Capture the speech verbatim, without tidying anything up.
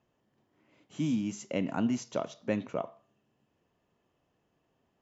He is an undischarged bankrupt.